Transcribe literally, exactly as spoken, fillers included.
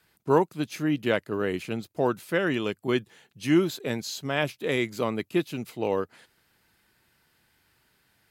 broke the tree decorations, poured fairy liquid, juice, and smashed eggs on the kitchen floor.